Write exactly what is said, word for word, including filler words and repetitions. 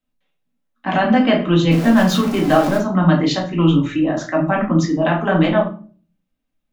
Arran d'aquest projecte n'han sortit d'altres amb la mateixa filosofia, escampant considerablement el